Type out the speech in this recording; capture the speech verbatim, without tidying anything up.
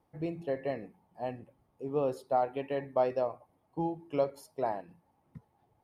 been threatened and I was targeted by the Ku Klux Klan.